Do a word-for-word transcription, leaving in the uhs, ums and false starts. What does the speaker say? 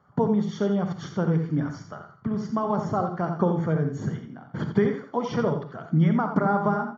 pomieszczenia w czterech miastach, plus mała salka konferencyjna. W tych ośrodkach nie ma prawa